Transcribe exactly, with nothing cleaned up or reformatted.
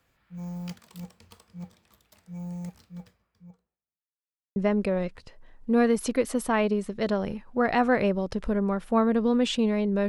Vemgericht, nor the secret societies of Italy were ever able to put a more formidable machinery in motion